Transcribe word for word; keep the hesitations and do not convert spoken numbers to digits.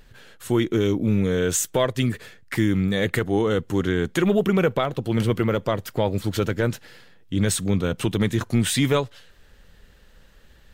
Foi uh, um uh, Sporting que acabou uh, por uh, ter uma boa primeira parte, ou pelo menos uma primeira parte com algum fluxo de atacante, e na segunda absolutamente irreconhecível.